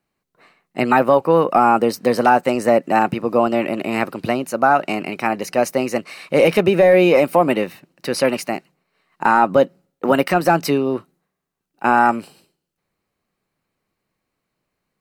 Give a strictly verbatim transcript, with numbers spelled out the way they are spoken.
In my vocal, uh, there's there's a lot of things that uh, people go in there and, and have complaints about and, and kind of discuss things, and it, it could be very informative to a certain extent. Uh, but when it comes down to um,